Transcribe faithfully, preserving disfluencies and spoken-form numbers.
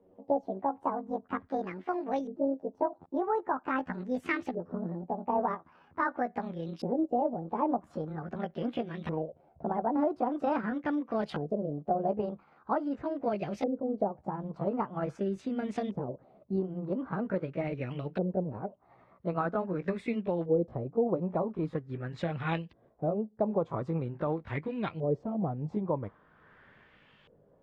嘅全國就業及技能峰會已經結束，議會各界同意三十六項行動計劃，包括動員長者緩解目前勞動力短缺問題，同埋允許長者喺今個財政年度裏邊可以通過有薪工作賺取額外四千蚊薪酬，而唔影響佢哋嘅養老金金額。另外，當局亦都宣布會提高永久技術移民上限，響今個財政年度提供額外三萬五千個名。